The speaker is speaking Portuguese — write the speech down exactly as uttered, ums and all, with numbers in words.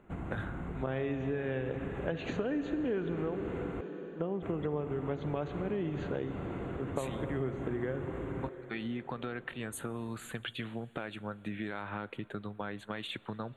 Mas é, acho que só isso mesmo, não, não os programadores, mas o máximo era isso, aí eu ficava Sim. curioso, tá ligado? E quando eu era criança eu sempre tive vontade, mano, de virar hacker e tudo mais, mas tipo, não